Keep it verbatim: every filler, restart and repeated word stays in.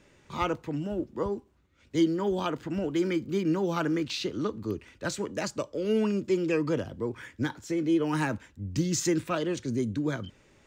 how to promote, bro. They know how to promote. They make. They know how to make shit look good. That's what. That's the only thing they're good at, bro. Not saying they don't have decent fighters, because they do have